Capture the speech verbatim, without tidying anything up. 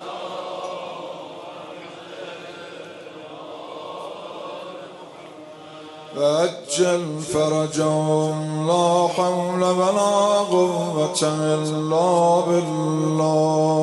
فأجل فرجهم لا حول ولا قوة إلا بالله.